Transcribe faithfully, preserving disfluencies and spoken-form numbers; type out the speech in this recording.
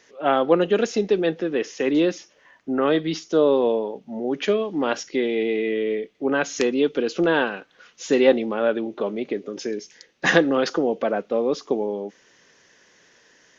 Ah, bueno, yo recientemente de series no he visto mucho más que una serie, pero es una serie animada de un cómic, entonces no es como para todos, como